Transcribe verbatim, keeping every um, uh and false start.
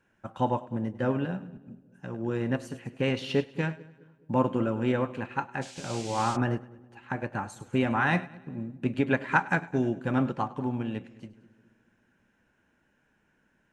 عقابك من الدولة، ونفس الحكاية الشركة برضه لو هي واكلة حقك أو عملت حاجة تعسفية معاك بتجيب لك حقك وكمان بتعاقبهم من اللي بتدي.